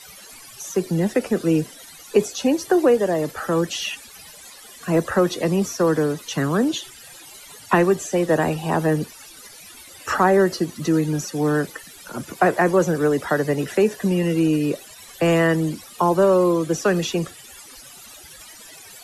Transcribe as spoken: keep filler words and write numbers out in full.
significantly, it's changed the way that I approach, I approach any sort of challenge. I would say that I haven't, prior to doing this work, I, I wasn't really part of any faith community. And although the sewing machine